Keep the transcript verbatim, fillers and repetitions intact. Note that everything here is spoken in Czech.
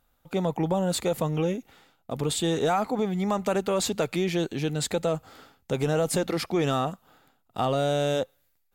velkýma klubama dneska v Anglii a prostě já jakoby vnímám tady to asi taky, že, že dneska ta, ta generace je trošku jiná, ale